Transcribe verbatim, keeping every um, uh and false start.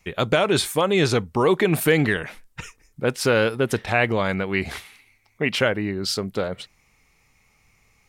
About as funny as a broken finger. That's a that's a tagline that we we try to use sometimes.